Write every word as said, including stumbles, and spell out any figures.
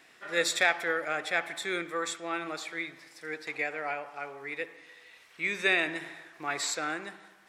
This chapter, uh, chapter two and verse one, let's read through it together. I'll, I will read it. You then, my son,